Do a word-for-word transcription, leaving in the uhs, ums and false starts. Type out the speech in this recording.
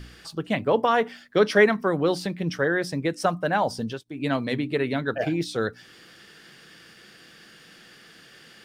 possibly can. Go buy, go trade him for Wilson Contreras and get something else and just be, you know, maybe get a younger yeah. piece or